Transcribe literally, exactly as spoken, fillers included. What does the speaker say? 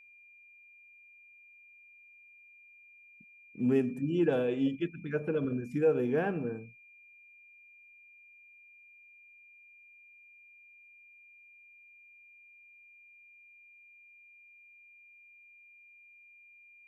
Mentira, ¿y qué te pegaste la amanecida de gana?